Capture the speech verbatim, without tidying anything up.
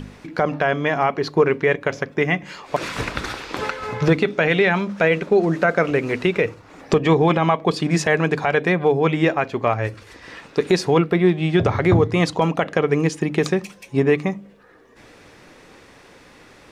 कम time में आप इसको रिपेयर कर सकते हैं। और देखिए पहले हम पैंट को उल्टा कर लेंगे, ठीक है। तो जो होल हम आपको सीधी साइड में दिखा रहे थे वो होल ये आ चुका है। तो इस होल पे जो ये जो धागे होते हैं इसको हम कट कर देंगे इस तरीके से, ये देखें।